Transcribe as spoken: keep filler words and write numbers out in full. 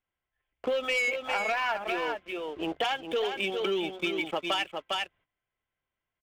come a radio, intanto in blu, quindi fa parte, fa parte